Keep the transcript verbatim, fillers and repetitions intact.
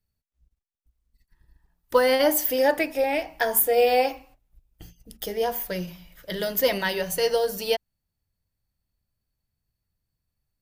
Pues fíjate que hace, ¿qué día fue? El once de mayo, hace dos días.